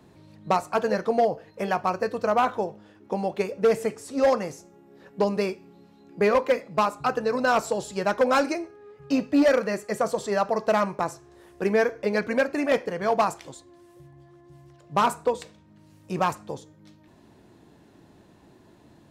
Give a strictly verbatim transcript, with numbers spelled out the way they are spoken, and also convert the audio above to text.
Vas a tener como en la parte de tu trabajo, como que de secciones, donde veo que vas a tener una sociedad con alguien y pierdes esa sociedad por trampas. Primer, en el primer trimestre veo bastos, bastos y bastos.